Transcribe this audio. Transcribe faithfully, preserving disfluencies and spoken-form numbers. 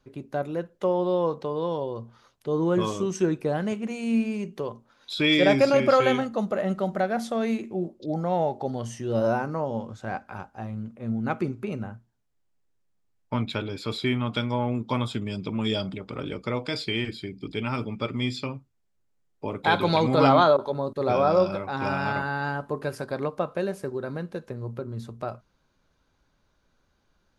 quitarle todo, todo, todo el todo. sucio y queda negrito. ¿Será Sí, que no hay sí, problema en, sí. compra- en comprar gasoil u- uno como ciudadano, o sea, a- a- en, en una pimpina? Cónchale, eso sí, no tengo un conocimiento muy amplio, pero yo creo que sí, si tú tienes algún permiso, porque Ah, yo como tengo un... am- autolavado, como autolavado. Claro, claro. Ah, porque al sacar los papeles seguramente tengo permiso para...